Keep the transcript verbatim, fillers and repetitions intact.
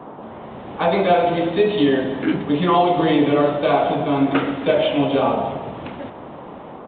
I think that as we sit here, we can all agree that our staff has done an exceptional job.